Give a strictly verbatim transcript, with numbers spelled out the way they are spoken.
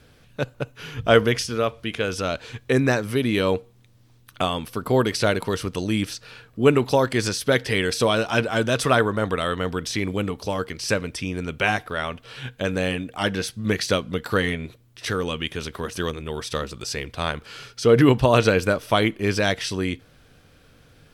I mixed it up because uh, in that video, um, for Cordick's side, of course, with the Leafs, Wendell Clark is a spectator. So I, I, I that's what I remembered. I remembered seeing Wendell Clark in seventeen in the background. And then I just mixed up McRae and Churla because, of course, they were on the North Stars at the same time. So I do apologize. That fight is actually